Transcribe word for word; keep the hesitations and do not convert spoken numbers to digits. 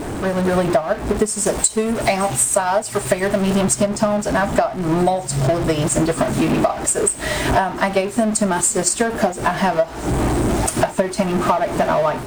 really, really dark, but this is a two ounce size for fair to medium skin tones, and I've gotten multiple of these in different beauty boxes. Um, I gave them to my sister because I have a, a photo tanning product that I like